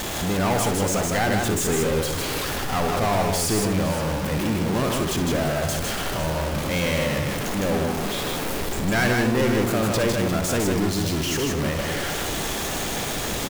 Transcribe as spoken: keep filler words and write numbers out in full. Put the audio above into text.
Then also once I got into sales, I would call sitting um, and eating lunch with you guys, um, and you know, not in a negative connotation when I say that this is just true, man.